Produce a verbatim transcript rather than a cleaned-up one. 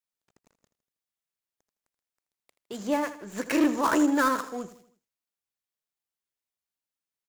я закрывай нахуй